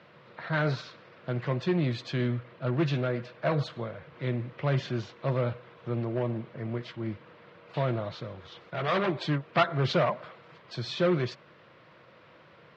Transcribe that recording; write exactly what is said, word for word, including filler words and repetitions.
has and continues to originate elsewhere in places other than the one in which we find ourselves. And I want to back this up to show this